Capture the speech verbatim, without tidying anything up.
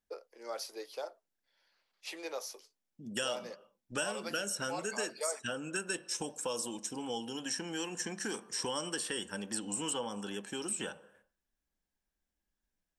üniversitedeyken. Şimdi nasıl? Ya Yani ben ben aradaki fark sende de acayip. sende de çok fazla uçurum olduğunu düşünmüyorum. Çünkü şu anda şey hani biz uzun zamandır yapıyoruz ya.